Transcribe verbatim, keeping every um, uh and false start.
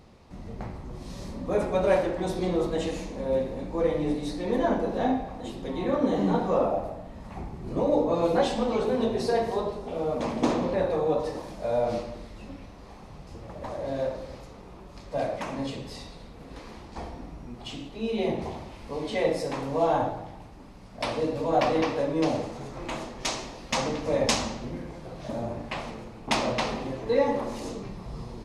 b в квадрате плюс-минус, значит, корень из дискриминанта, да, значит, поделенное на два. Ну, значит, мы должны написать вот, вот это вот, э, э, так, значит, четыре, получается два, d два дельта μ dp dt